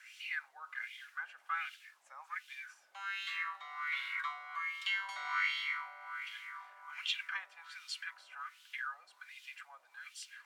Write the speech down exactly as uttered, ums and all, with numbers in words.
Begin workout here. Measure five. Sounds like this. I want you to pay attention to the pick stroke arrows beneath each one of the notes.